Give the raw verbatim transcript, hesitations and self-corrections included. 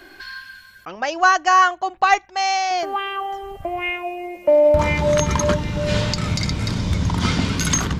Ang maiwagang compartment!